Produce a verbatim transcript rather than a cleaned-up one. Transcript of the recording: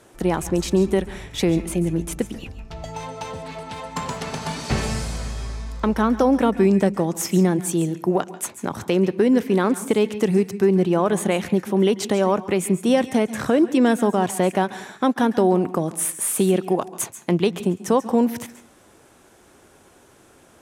Jasmin Schneider, schön sind ihr mit dabei. Am Kanton Graubünden geht es finanziell gut. Nachdem der Bündner Finanzdirektor heute die Bündner Jahresrechnung vom letzten Jahr präsentiert hat, könnte man sogar sagen, am Kanton geht es sehr gut. Ein Blick in die Zukunft